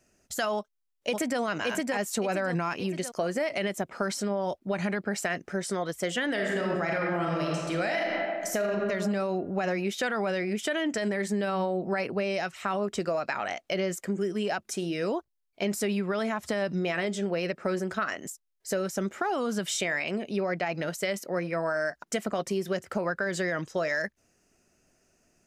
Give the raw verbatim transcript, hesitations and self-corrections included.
So it's a dilemma it's a di- as to whether di- or not you disclose it. And it's a personal, one hundred percent personal decision. There's no right or wrong way to do it. So there's no whether you should or whether you shouldn't. And there's no right way of how to go about it. It is completely up to you. And so you really have to manage and weigh the pros and cons. So some pros of sharing your diagnosis or your difficulties with coworkers or your employer